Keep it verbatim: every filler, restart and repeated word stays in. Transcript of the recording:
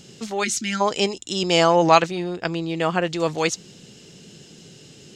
voicemail, in email. A lot of you, I mean, you know how to do a voice